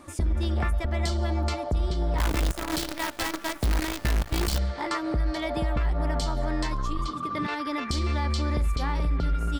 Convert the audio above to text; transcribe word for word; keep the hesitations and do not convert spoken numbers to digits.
Something extra better when melody. I make something that fun, got so many things. Along the melody, I ride with a puff on my cheese. Get the night gonna breathe life for the sky into the sea.